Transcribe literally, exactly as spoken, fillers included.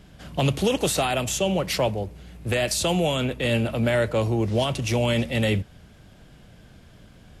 On the political side, I'm somewhat troubled that someone in America who would want to join in a